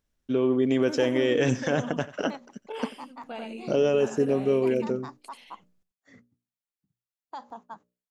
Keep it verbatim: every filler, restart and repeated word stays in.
लोग भी नहीं बचेंगे। भाई अगर अस्सी बात तो नब्बे है हो गया तो।